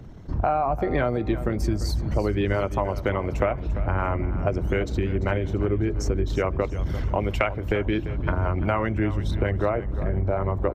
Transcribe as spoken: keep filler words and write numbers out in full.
Uh, I think the only difference is probably the amount of time I spent on the track. Um, as a first year, you managed a little bit, so this year I've got on the track a fair bit. Um, no injuries, which has been great, and um, I've got